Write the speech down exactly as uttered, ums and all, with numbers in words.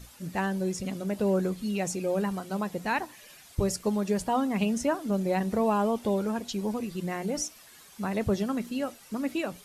inventando, diseñando metodologías y luego las mando a maquetar, pues como yo he estado en agencia donde han robado todos los archivos originales, ¿vale? Pues yo no me fío, no me fío.